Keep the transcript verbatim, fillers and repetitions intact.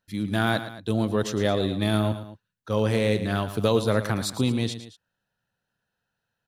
If you're not doing virtual reality now, go ahead. Now, for those that are kind of squeamish,